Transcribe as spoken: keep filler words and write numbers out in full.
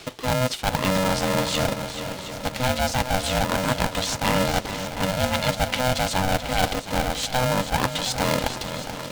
The plans for the animals on the show. The cages are natural and not up to standard, and even if the cages are upgraded, they will still not up to standard.